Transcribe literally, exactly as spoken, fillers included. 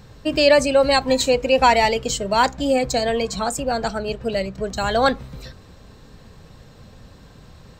तेरह जिलों में अपने क्षेत्रीय कार्यालय की शुरुआत की है। चैनल ने झांसी, बांदा, हमीरपुर, ललितपुर, जालौन